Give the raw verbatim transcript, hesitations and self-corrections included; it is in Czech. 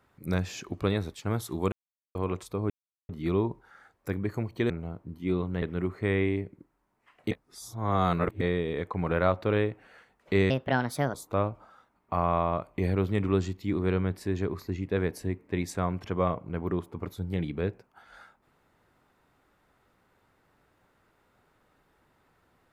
Než úplně začneme s úvodem tohoto dílu, tak bychom chtěli na díl nejednoduchý i jako moderátory, i pro našeho hosta. A je hrozně důležitý uvědomit si, že uslyšíte věci, které se vám třeba nebudou stoprocentně líbit.